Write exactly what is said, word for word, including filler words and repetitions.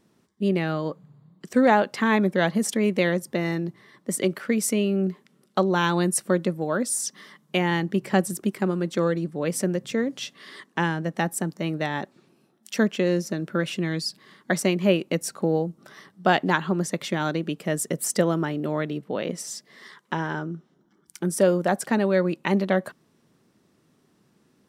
you know, throughout time and throughout history, there has been this increasing allowance for divorce. And because it's become a majority voice in the church, uh, that that's something that churches and parishioners are saying, hey, it's cool, but not homosexuality because it's still a minority voice. Um, and so that's kind of where we ended our